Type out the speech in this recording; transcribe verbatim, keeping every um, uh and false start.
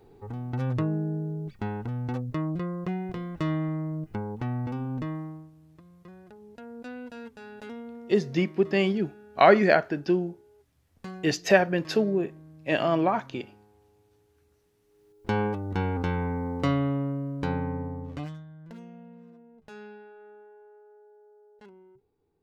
It's deep within you. All you have to do is tap into it and unlock it.